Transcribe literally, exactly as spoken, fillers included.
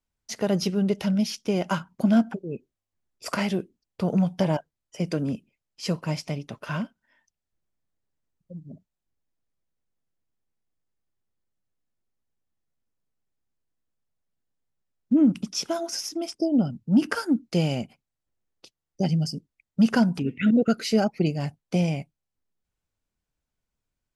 から自分で試して、あ、このアプリ使えると思ったら生徒に紹介したりとか。うん。うん、一番おすすめしてるのは、みかんってあります。みかんっていう単語学習アプリがあって、